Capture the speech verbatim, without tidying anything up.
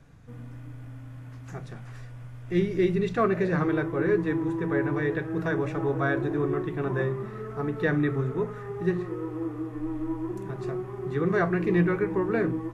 আচ্ছা, এই এই জিনিসটা অনেকে ঝামেলা করে যে বুঝতে পারে না ভাই এটা কোথায় বসাবো, বায়ার যদি অন্য ঠিকানা দেয় আমি কেমনে বুঝবো। এই যে আচ্ছা জীবন ভাই, আপনার কি নেটওয়ার্কের প্রবলেম?